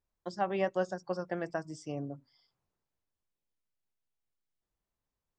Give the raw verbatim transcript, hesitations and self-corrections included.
No sabía todas estas cosas que me estás diciendo.